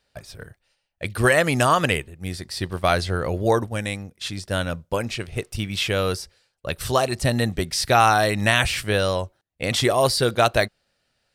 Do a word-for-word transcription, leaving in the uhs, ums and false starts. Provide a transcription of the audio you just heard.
supervisor, a Grammy-nominated music supervisor, award-winning. She's done a bunch of hit T V shows like Flight Attendant, Big Sky, Nashville, and she also got that